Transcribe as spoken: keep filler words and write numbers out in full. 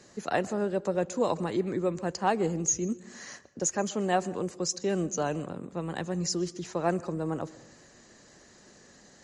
einfache Reparatur auch mal eben über ein paar Tage hinziehen. Das kann schon nervend und frustrierend sein, weil man einfach nicht so richtig vorankommt, wenn man auf